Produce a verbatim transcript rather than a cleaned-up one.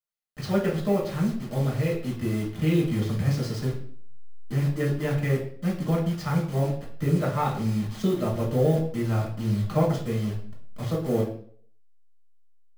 Jeg tror ikke, jeg forstår tanken om at have et øh, kæledyr, som passer sig selv. Jeg, jeg, jeg kan rigtig godt lide tanken om dem, der har en sød labrador eller en cocker spaniel, og så går